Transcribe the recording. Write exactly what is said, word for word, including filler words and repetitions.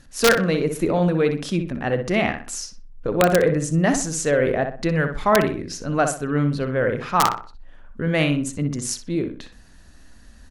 Certainly, it's the only way to keep them at a dance, but whether it is necessary at dinner parties, unless the rooms are very hot, remains in dispute.